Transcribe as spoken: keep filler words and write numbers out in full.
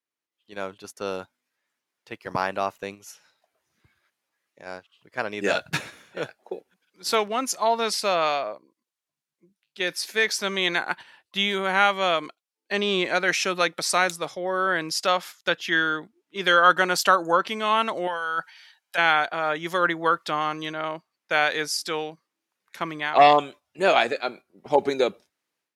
you know, just to take your mind off things. Yeah, we kind of need yeah. that. Yeah, cool. So once all this uh, gets fixed, I mean, do you have um, any other shows, like besides the horror and stuff, that you're either are going to start working on, or that uh, you've already worked on, you know, that is still coming out? Um, no, I th- I'm hoping to